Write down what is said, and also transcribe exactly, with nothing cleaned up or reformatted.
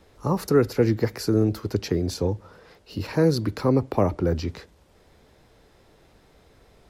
After a tragic accident with a chainsaw, he has become a paraplegic.